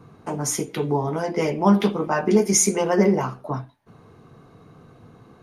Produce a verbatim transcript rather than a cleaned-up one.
È un assetto buono ed è molto probabile che si beva dell'acqua.